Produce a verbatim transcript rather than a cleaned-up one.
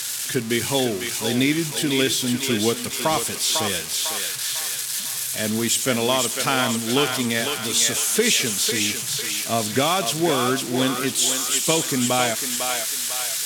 could behold. They needed to listen to what the prophets said. And we spent a lot of time looking at the sufficiency of God's word when it's spoken by